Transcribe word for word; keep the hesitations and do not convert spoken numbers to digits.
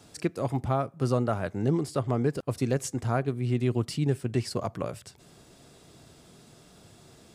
Es gibt auch ein paar Besonderheiten. Nimm uns doch mal mit auf die letzten Tage, wie hier die Routine für dich so abläuft.